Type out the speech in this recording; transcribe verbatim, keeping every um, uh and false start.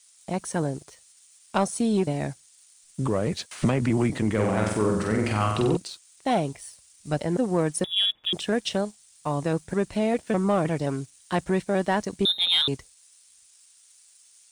Excellent. I'll see you there. Great. Maybe we can go out for a drink afterwards? Thanks, but in the words of Churchill, although prepared for martyrdom, I prefer that it be made.